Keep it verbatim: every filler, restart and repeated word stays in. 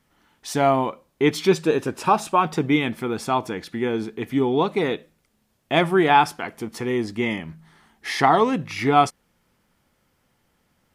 So it's just a, it's a tough spot to be in for the Celtics, because if you look at every aspect of today's game, Charlotte just